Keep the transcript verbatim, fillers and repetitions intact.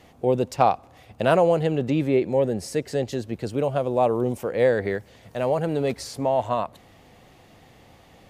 or the top. And I don't want him to deviate more than six inches because we don't have a lot of room for error here. And I want him to make small hops.